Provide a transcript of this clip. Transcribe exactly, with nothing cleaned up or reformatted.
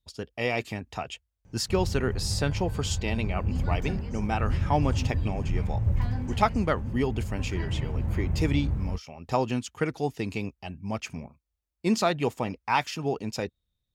that A I can't touch, the skills that are essential for standing out and thriving, no matter how much technology evolves. We're talking about real differentiators here, like creativity, emotional intelligence, critical thinking, and much more. Inside, you'll find actionable insights